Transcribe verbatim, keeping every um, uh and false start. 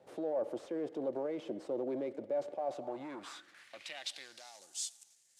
floor for serious deliberation so that we make the best possible use of taxpayer dollars.